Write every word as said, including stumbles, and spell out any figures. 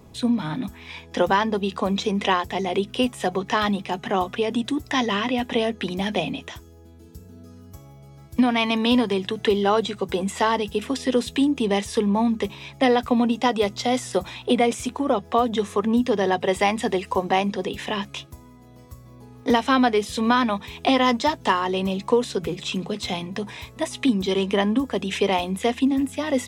su mano, trovandovi concentrata la ricchezza botanica propria di tutta l'area prealpina veneta. Non è nemmeno del tutto illogico pensare che fossero spinti verso il monte dalla comodità di accesso e dal sicuro appoggio fornito dalla presenza del convento dei frati. La fama del Summano era già tale nel corso del Cinquecento da spingere il Granduca di Firenze a finanziare